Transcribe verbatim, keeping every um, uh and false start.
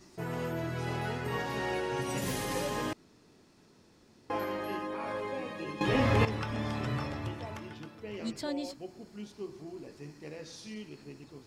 이천이십 beaucoup plus que vous les intérêts sur le crédit